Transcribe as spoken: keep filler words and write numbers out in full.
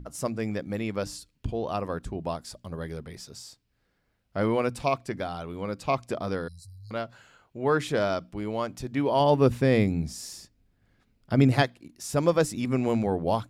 That's something that many of us pull out of our toolbox on a regular basis. Right, we want to talk to God. We want to talk to others. We want to worship. We want to do all the things. I mean, heck, some of us, even when we're walking